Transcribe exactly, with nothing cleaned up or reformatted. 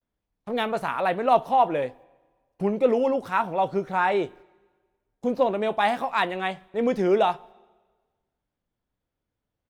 ทำงานภาษาอะไรไม่รอบคอบเลยคุณก็รู้ว่าลูกค้าของเราคือใครคุณส่งอีเมลไปให้เขาอ่านยังไงในมือถือเหรอ